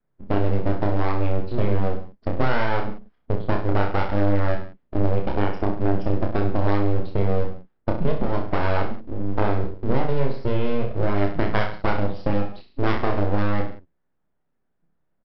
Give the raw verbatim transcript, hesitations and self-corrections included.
Don't forget to remember to subscribe. We talked about that earlier. And then we can have some mentions of them belonging to the people club. Um, what do you see where perhaps that will shift, not by the word